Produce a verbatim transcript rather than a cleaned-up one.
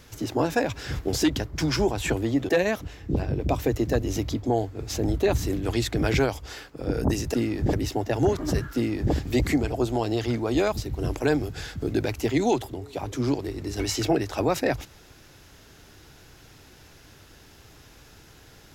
investissement à faire. On sait qu'il y a toujours à surveiller de terre la, le parfait état des équipements euh, sanitaires. C'est le risque majeur euh, des établissements thermaux. Ça a été vécu malheureusement à Néry ou ailleurs, c'est qu'on a un problème de bactéries ou autre. Donc il y aura toujours des, des investissements et des travaux à faire.